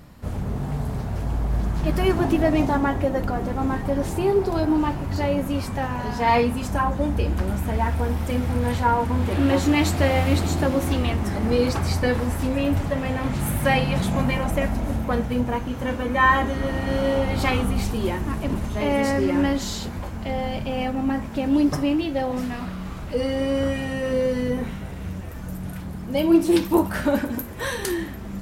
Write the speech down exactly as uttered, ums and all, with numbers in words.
Então, e relativamente à marca da Cota, é uma marca recente ou é uma marca que já existe há... Já existe há algum tempo, não sei há quanto tempo, mas já há algum tempo. Mas nesta, neste estabelecimento? Neste estabelecimento também não sei responder ao certo, porque quando vim para aqui trabalhar já existia. Ah, é, já existia. Uh, mas uh, é uma marca que é muito vendida ou não? Uh, nem muito nem pouco.